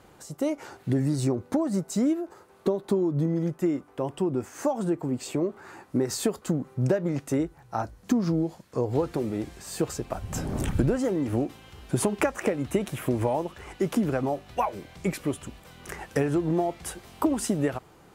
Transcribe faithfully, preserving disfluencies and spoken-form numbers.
de vision positive, tantôt d'humilité, tantôt de force de conviction, mais surtout d'habileté à toujours retomber sur ses pattes. Le deuxième niveau, ce sont quatre qualités qui font vendre et qui vraiment, waouh, explosent tout. Elles augmentent considérablement